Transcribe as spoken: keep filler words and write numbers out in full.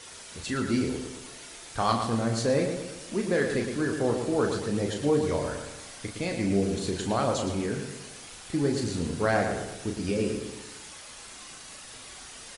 It's your deal. Thompson, I say, we'd better take three or four cords at the next wood yard. It can't be more than six miles from here. Two aces in the bragger with the eight.